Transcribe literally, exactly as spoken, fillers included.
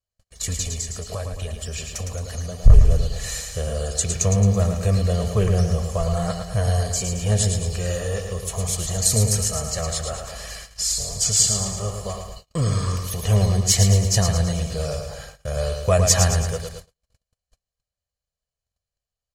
究竟这个观点就是中观根本慧论。呃，这个中观根本慧论的话呢，呃，今天是应该从首先宋词上讲是吧？宋词上的话，嗯，昨天我们前面讲的那个呃观察那个